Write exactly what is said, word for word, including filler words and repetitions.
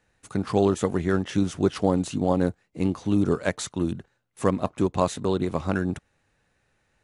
controllers over here and choose which ones you want to include or exclude from up to a possibility of one hundred twenty.